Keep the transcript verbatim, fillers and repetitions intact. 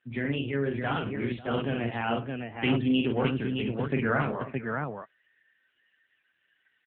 journey here is done. We're still going to have things we need to work through, things to figure out. Figure out.